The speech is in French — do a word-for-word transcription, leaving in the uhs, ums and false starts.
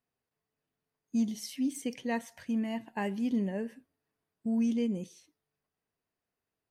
Il suit ses classes primaires à Villeneuve, où il est né.